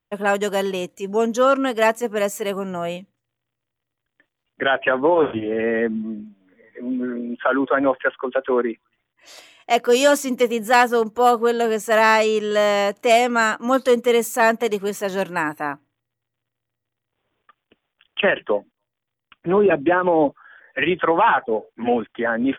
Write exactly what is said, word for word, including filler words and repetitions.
Claudio Galletti, buongiorno e grazie per essere con noi. Grazie a voi e un saluto ai nostri ascoltatori. Ecco, io ho sintetizzato un po' quello che sarà il tema molto interessante di questa giornata. Certo, noi abbiamo ritrovato molti anni